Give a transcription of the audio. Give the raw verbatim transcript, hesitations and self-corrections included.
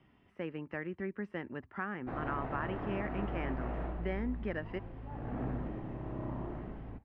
Saving thirty-three percent with Prime on all body care and candles. Then get a fifty